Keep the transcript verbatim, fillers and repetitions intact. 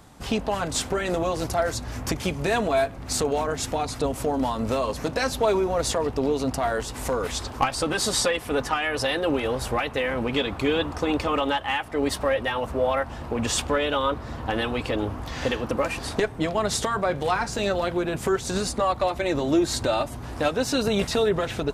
Keep on spraying the wheels and tires to keep them wet so water spots don't form on those. But that's why we want to start with the wheels and tires first. All right, so this is safe for the tires and the wheels right there. And we get a good clean coat on that after we spray it down with water. We just spray it on and then we can hit it with the brushes. Yep, you want to start by blasting it like we did first to just knock off any of the loose stuff. Now this is a utility brush for the